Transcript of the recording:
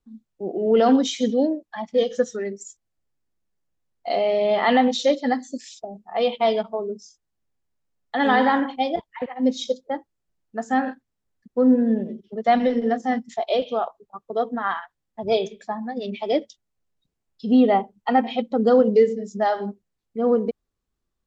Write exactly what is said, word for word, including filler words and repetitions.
و- ولو مش هدوم هتلاقي اكسسوارز. آه انا مش شايفه نفسي في في اي حاجه خالص. انا لو عايزه مم. اعمل حاجه، عايزه اعمل شركه مثلا، تكون بتعمل مثلا اتفاقات وتعاقدات مع حاجات، فاهمه يعني، حاجات كبيره. انا بحب جو البيزنس ده قوي، جو البيزنس.